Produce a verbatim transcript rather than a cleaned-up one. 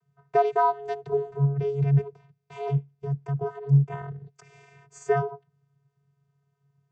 별거 없는 동물의 이름은 해였다고 합니다. So